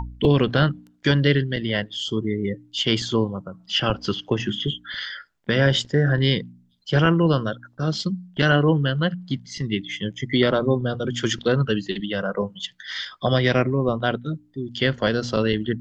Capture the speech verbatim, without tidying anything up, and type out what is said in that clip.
doğrudan gönderilmeli yani Suriye'ye şeysiz olmadan, şartsız, koşulsuz. Veya işte hani yararlı olanlar kalsın, yararlı olmayanlar gitsin diye düşünüyorum. Çünkü yararlı olmayanların çocuklarına da bize bir yarar olmayacak. Ama yararlı olanlar da bu ülkeye fayda sağlayabilir